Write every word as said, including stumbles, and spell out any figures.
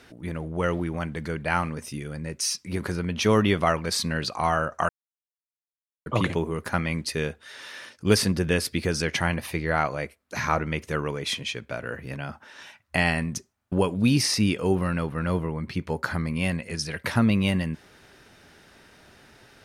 you know, where we wanted to go down with you. And it's, you know, because the majority of our listeners are, are people okay. who are coming to listen to this because they're trying to figure out like how to make their relationship better, you know? And what we see over and over and over when people coming in is they're coming in and